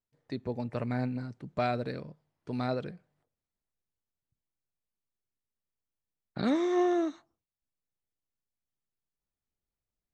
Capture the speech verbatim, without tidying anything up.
tipo con tu hermana, tu padre o tu madre. ¡Ah!